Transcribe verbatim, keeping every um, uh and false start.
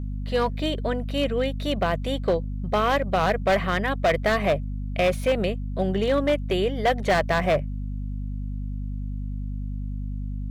क्योंकि उनकी रुई की बाती को बार बार बढ़ाना पड़ता है, ऐसे में उंगलियों में तेल लग जाता है।